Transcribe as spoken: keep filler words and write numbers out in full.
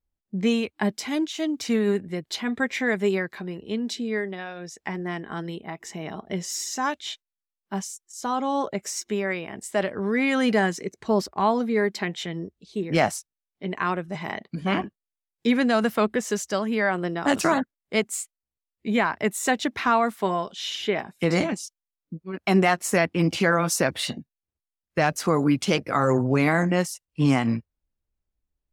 the attention to the temperature of the air coming into your nose and then on the exhale is such a subtle experience that it really does. It pulls all of your attention here. Yes. And out of the head. Mm-hmm. And even though the focus is still here on the nose. That's right. It's, yeah, it's such a powerful shift. It is. And that's that interoception. That's where we take our awareness in.